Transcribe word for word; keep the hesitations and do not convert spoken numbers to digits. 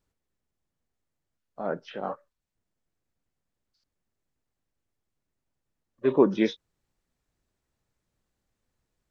अच्छा। देखो जिस